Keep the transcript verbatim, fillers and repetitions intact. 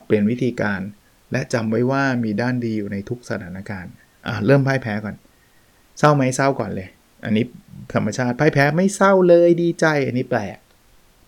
เปลี่ยนวิธีการและจำไว้ว่ามีด้านดีอยู่ในทุกสถานการณ์อ่ะเริ่มพ่ายแพ้ก่อนเศร้าไหมเศร้าก่อนเลยอันนี้ธรรมชาติพ่ายแพ้ไม่เศร้าเลยดีใจอันนี้แปลก